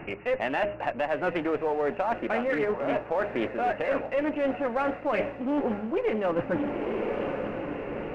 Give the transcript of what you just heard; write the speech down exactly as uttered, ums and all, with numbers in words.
And that's, that has nothing to do with what we're talking about. I hear you. These, these pork pieces uh, are terrible. Imogen, to Ron's point, we didn't know this.